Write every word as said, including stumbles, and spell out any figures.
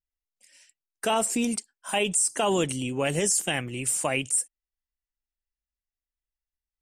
Garfield hides cowardly while his family fights